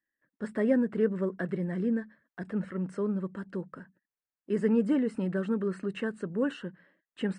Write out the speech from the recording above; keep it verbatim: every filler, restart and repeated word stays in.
Постоянно требовал адреналина от информационного потока. И за неделю с ней должно было случаться больше, чем с